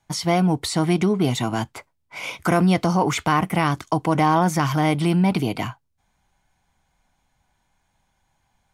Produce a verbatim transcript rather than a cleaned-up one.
svému psovi důvěřovat. Kromě toho už párkrát opodál zahlédli medvěda.